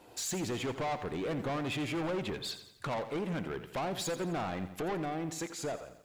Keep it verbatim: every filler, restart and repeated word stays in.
seizes your property, and garnishes your wages. Call eight hundred, five seven nine, four nine six seven.